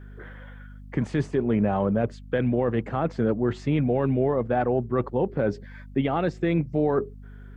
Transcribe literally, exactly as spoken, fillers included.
consistently now, and that's been more of a constant that we're seeing more and more of that old Brook Lopez. The Giannis thing for